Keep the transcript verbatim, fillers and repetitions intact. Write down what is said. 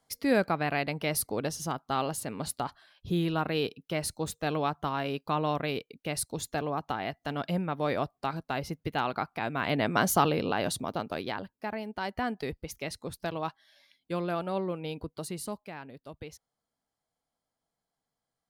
työkavereiden keskuudessa saattaa olla semmoista hiilarikeskustelua tai kalorikeskustelua tai että no en mä voi ottaa tai sit pitää alkaa käymään enemmän salilla, jos mä otan ton jälkkärin tai tämän tyyppistä keskustelua, jolle on ollut niin kuin tosi sokea nyt opiskella.